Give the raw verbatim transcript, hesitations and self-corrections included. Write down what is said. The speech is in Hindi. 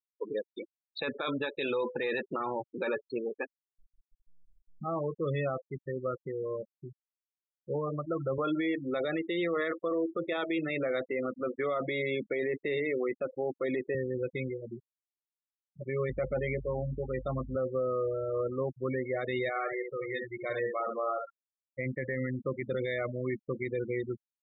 हो गया आपकी, शायद तब जाके लोग प्रेरित ना हो गलत चीजों से। हाँ वो तो है, आपकी सही बात है वो आपकी। और मतलब डबल भी लगानी चाहिए वायर पर, वो तो क्या अभी नहीं लगाते हैं, मतलब जो अभी पहले से है वैसा वो पहले से रखेंगे। अभी अभी वैसा करेंगे तो उनको कैसा मतलब अ, लोग बोलेंगे अरे यार ये तो ये दिखा रहे बार बार, एंटरटेनमेंट तो किधर गया, मूवीज तो किधर गई,